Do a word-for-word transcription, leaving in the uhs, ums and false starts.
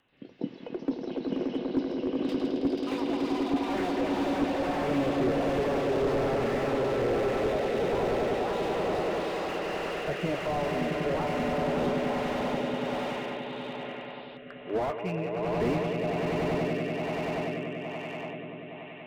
Walking